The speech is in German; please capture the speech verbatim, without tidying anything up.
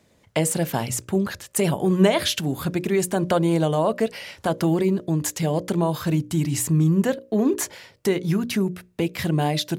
S R F eins Punkt C H. Und nächste Woche begrüßt dann Daniela Lager, die Autorin und Theatermacherin Iris Minder und der YouTube-Bäckermeister